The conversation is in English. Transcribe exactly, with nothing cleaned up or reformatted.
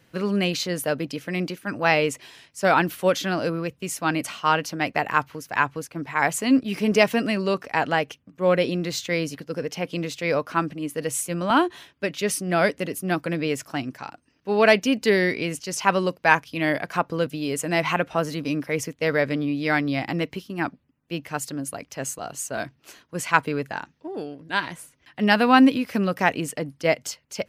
little niches. They'll be different in different ways. So unfortunately with this one, it's harder to make that apples for apples comparison. You can definitely look at like broader industries. You could look at the tech industry or companies that are similar, but just note that it's not going to be as clean cut. But what I did do is just have a look back, you know, a couple of years, and they've had a positive increase with their revenue year on year, and they're picking up big customers like Tesla. So was happy with that. Ooh, nice. Another one that you can look at is a debt to